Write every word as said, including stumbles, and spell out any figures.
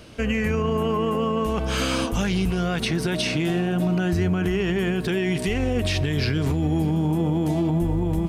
А иначе зачем на земле этой вечной живу?